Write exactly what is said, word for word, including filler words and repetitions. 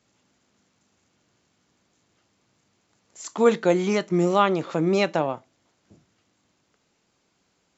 сколько лет милане хаметова